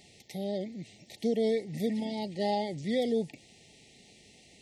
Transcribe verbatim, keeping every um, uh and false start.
który wymaga wielu